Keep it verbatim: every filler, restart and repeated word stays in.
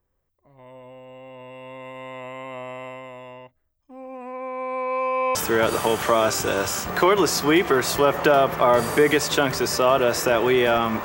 Throughout the whole process. Cordless sweeper swept up our biggest chunks of sawdust that we um,